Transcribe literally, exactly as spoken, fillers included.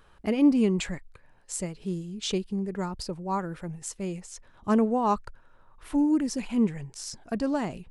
"An Indian trick," said he, shaking the drops of water from his face. "On a walk, food is a hindrance, a delay.